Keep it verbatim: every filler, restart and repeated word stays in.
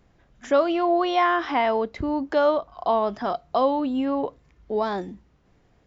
So you will have to go out all you want.